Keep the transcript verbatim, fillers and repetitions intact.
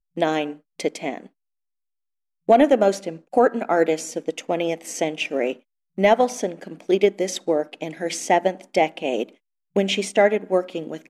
nine to ten. One of the most important artists of the twentieth century, Nevelson completed this work in her seventh decade when she started working with